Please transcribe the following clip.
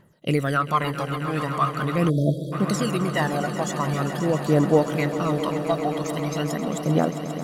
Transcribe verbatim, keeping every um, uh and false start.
Eli vajaan parin tonnin muiden palkkani venymään, mutta silti mitään ei ole koskaan jäänyt ruokien, vuokrien, auton, vakuutusten ja sen semmoisten jälkeen.